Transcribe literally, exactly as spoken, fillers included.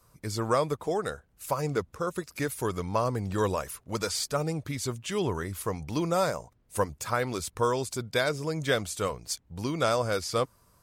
is around the corner. Find the perfect gift for the mom in your life with a stunning piece of jewelry from Blue Nile. From timeless pearls to dazzling gemstones, Blue Nile has some...